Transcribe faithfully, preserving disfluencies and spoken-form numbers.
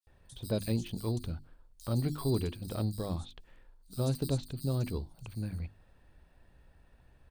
To that ancient altar, unrecorded and unbrassed, lies the dust of Nigel and of Mary.